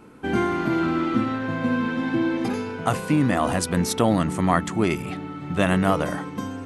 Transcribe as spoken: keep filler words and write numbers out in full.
A female has been stolen from Artui, then another.